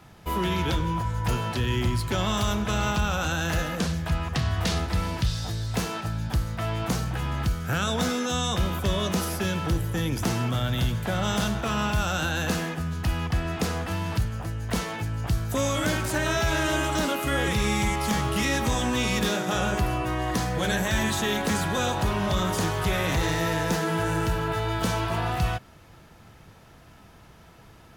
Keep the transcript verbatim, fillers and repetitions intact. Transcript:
Freedom of days gone by. How we long for the simple things that money can't buy. For a town unafraid to give or need a hug, when a handshake is welcome once again.